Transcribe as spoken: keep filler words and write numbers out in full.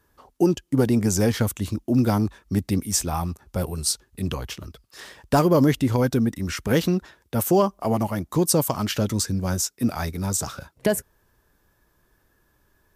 und über den gesellschaftlichen Umgang mit dem Islam bei uns in Deutschland. Darüber möchte ich heute mit ihm sprechen. Davor aber noch ein kurzer Veranstaltungshinweis in eigener Sache. Das